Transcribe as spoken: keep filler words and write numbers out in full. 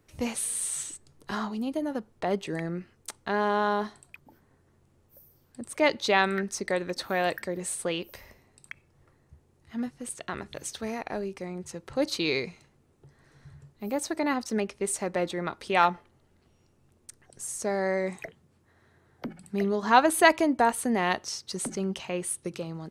This... Oh, we need another bedroom. Uh, let's get Gem to go to the toilet, go to sleep. Amethyst, Amethyst, where are we going to put you? I guess we're going to have to make this her bedroom up here. So, I mean, we'll have a second bassinet just in case the game wants